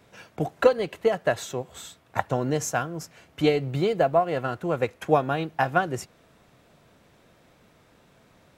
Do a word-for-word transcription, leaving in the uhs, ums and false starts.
pour connecter à ta source, à ton essence, puis être bien d'abord et avant tout avec toi-même avant d'essayer